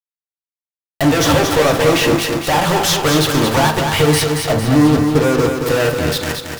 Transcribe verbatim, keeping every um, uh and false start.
And there's hope for our patients. That hope springs from the rapid pace of new and curative therapies.